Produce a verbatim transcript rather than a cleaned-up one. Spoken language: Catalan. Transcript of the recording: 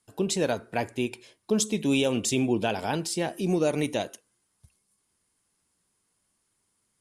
Considerat pràctic, constituïa un símbol d'elegància i modernitat.